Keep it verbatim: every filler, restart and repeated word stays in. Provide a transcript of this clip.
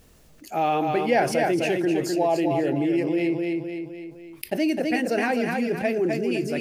Um, but yes, um, but yes, I think Chychrun would slot in here immediately. I think it depends on how you view the Penguins' needs.